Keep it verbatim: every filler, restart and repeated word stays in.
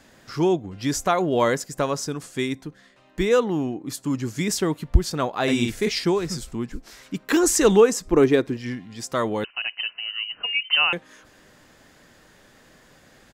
jogo de Star Wars que estava sendo feito pelo estúdio Visceral, que por sinal a E A fechou esse estúdio e cancelou esse projeto de, de Star Wars.